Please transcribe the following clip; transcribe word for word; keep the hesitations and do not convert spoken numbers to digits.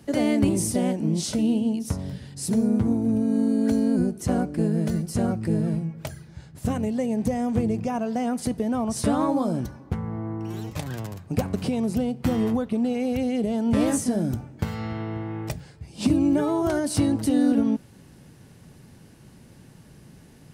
than these satin sheets. Smooth talker, talker. Finally laying down, really got a lounge, sipping on a strong one. Got the candles lit, girl, you're working it, and then some. You know what you do to me.